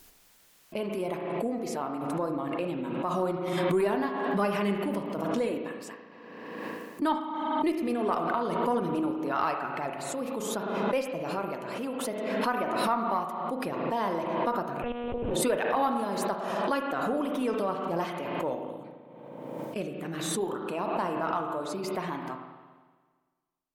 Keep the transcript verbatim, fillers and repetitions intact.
En tiedä, kumpi saa minut voimaan enemmän pahoin, Brianna vai hänen kuvottavat leipänsä. No, nyt minulla on alle kolme minuuttia aikaa käydä suihkussa, pestä ja harjata hiukset, harjata hampaat, pukea päälle, pakata r- syödä aamiaista, laittaa huulikiiltoa ja lähteä kouluun. Eli tämä surkea päivä alkoi siis tähän tapaan.